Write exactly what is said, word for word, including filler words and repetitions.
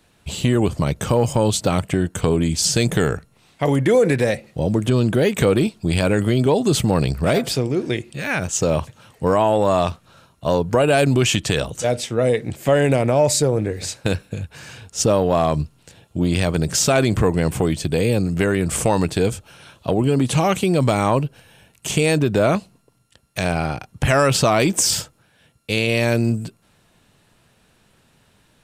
here with my co-host, Doctor Cody Sinker. How are we doing today? Well, we're doing great, Cody. We had our green gold this morning, right? Absolutely. Yeah, so we're all, uh, all bright-eyed and bushy-tailed. That's right, and firing on all cylinders. So um, we have an exciting program for you today and very informative. Uh, we're going to be talking about Candida, uh, parasites, and